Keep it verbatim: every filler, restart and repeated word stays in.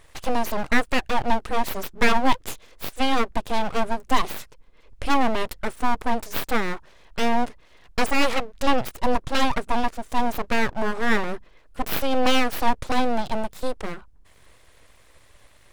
mechanism of the opening process by which steel became over disk, pyramid or four-pointed star, and, as I had glimpsed in the play of the little things about Morgana, could see now so plainly in the keeper.